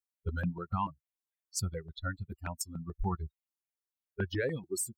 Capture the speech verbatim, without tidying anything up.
The men were gone, so they returned to the council and reported. The jail was